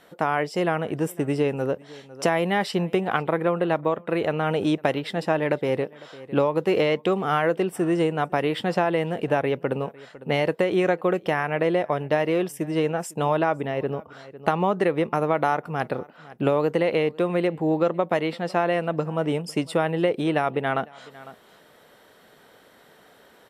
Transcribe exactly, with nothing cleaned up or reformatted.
താഴ്ചയിലാണ് ഇത് സ്ഥിതി ചെയ്യുന്നത്. ചൈന ഷിൻപിങ് അണ്ടർഗ്രൗണ്ട് ലബോറട്ടറി എന്നാണ് ഈ പരീക്ഷണശാലയുടെ പേര്. ലോകത്ത് ഏറ്റവും ആഴത്തിൽ സ്ഥിതി ചെയ്യുന്ന പരീക്ഷണശാലയെന്ന് ഇത് അറിയപ്പെടുന്നു. നേരത്തെ ഈ റെക്കോർഡ് കാനഡയിലെ ഒൻറ്റാരിയോയിൽ സ്ഥിതി ചെയ്യുന്ന സ്നോ ലാബിനായിരുന്നു. തമോദ്രവ്യം അഥവാ ഡാർക്ക് മാറ്റർ. ലോകത്തിലെ ഏറ്റവും വലിയ ഭൂഗർഭ പരീക്ഷണശാല എന്ന ബഹുമതിയും സിച്വാനിലെ ഈ ലാബിനാണ്.